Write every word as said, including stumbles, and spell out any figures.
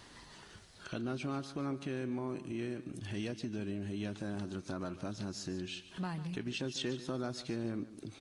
خدمت شما عرض کنم که ما یه هیئتی داریم، هیئت حضرت ابوالفضل هستش. بله. که بیش از چهل سال است که